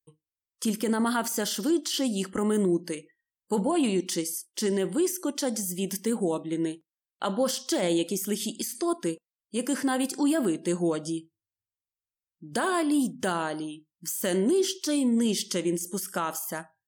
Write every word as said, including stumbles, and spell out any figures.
Тільки намагався швидше їх проминути, побоюючись, чи не вискочать звідти гобліни, або ще якісь лихі істоти, яких навіть уявити годі. Далі й далі, все нижче й нижче він спускався,